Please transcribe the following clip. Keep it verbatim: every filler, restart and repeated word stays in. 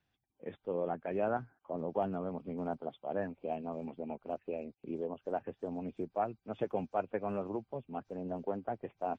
es todo la callada, con lo cual no vemos ninguna transparencia y no vemos democracia y, y vemos que la gestión municipal no se comparte con los grupos, más teniendo en cuenta que estas